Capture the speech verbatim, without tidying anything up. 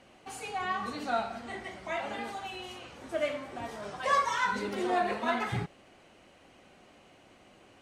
Sila. Bilis ah. Partner ko ni... Sa Raymond Lalo. Ganda!